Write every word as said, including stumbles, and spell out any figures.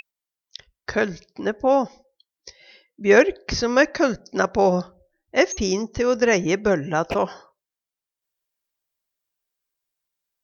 Køltne på. Bjørk som er køltna på, er fint til å dreie bølla tå.